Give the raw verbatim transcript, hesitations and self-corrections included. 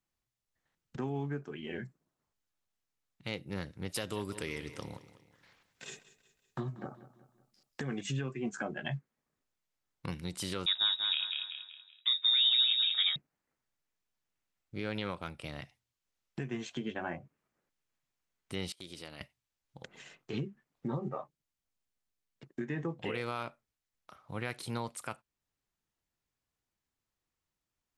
道具と言える？え、うん、めっちゃ道具と言えると思う。なんだ。でも日常的に使うんだよね。うん、日常。美容にも関係ない。で、電子機器じゃない。電子機器じゃない。え、なんだ。腕時計。俺は、俺は昨日使っ